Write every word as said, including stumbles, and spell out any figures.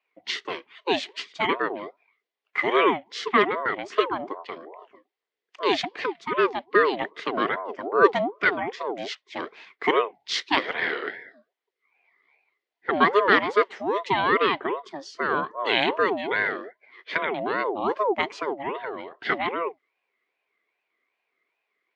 주달 이십칠 절에 보면 그를 치라는 말을 세 번 등장합니다. 이십팔 절에도 또 이렇게 말합니다. 모든 땅을 준비시켜 그를 치게 하라. 한마디 말해서 두 계획을 쳤어요. 네 번이나 하나님은 모든 백성들을 향하여 그들을